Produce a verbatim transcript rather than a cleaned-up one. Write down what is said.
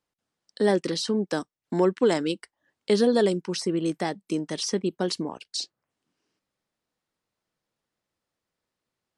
L'altre assumpte, molt polèmic, és el de la impossibilitat d'intercedir pels morts.